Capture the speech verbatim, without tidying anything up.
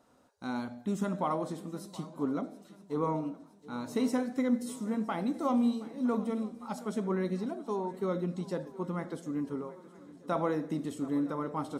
Tuition পড়াবো শেষ পর্যন্ত ঠিক করলাম। এবং সেই স্যারের থেকে আমি স্টুডেন্ট পাইনি, তো আমি লোকজন আশপাশে বলে রেখেছিলাম। তো কেউ একজন টিচার, প্রথমে একটা স্টুডেন্ট হলো, তারপরে তিনটে স্টুডেন্ট, তারপরে পাঁচটা